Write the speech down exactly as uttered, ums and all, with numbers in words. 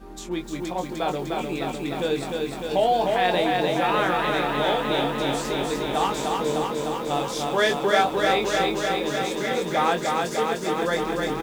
This week we talked about obedience because Paul had a desire and a longing to see the gospel uh, spread throughout the nation, and the Spirit of God, God, God, God,